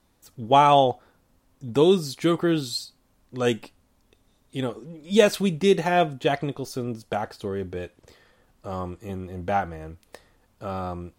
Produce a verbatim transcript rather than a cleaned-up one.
while those Jokers, like, you know, yes, we did have Jack Nicholson's backstory a bit um, in, in Batman. Um,